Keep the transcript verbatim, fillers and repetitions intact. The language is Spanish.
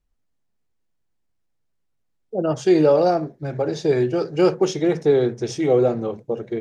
Bueno, sí, la verdad me parece, yo, yo después si querés te, te sigo hablando, porque